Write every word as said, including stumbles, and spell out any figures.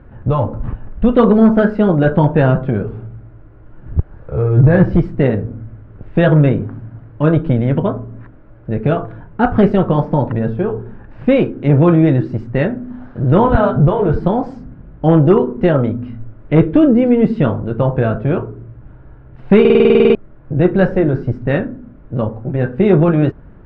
Donc, toute augmentation de la température euh, d'un système fermé en équilibre, d'accord, à pression constante bien sûr, fait évoluer le système dans, la, dans le sens endothermique. Et toute diminution de température fait déplacer le système, donc, ou bien fait évoluer